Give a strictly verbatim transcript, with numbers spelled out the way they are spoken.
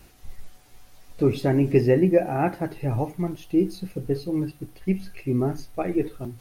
Durch seine gesellige Art hat Herr Hoffmann stets zur Verbesserung des Betriebsklimas beigetragen.